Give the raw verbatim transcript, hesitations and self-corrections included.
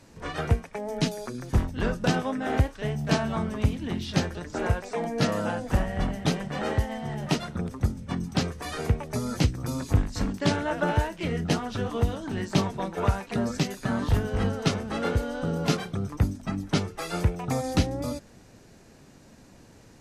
Le baromètre est à l'ennui, les châteaux de salle sont terre à terre. Soudain la vague est dangereuse, les enfants croient que c'est un jeu.